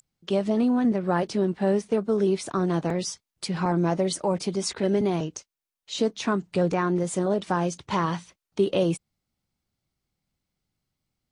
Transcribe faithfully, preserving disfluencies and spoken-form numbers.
give anyone the right to impose their beliefs on others, to harm others or to discriminate. Should Trump go down this ill-advised path, the Ace